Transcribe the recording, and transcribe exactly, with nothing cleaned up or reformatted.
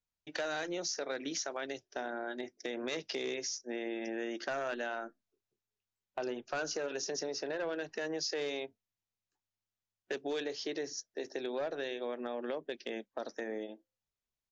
Y cada año se realiza, va en esta, en este mes que es eh, dedicado a la, a la infancia y adolescencia misionera. Bueno, este año se, se pudo elegir este, este lugar de Gobernador López, que es parte de,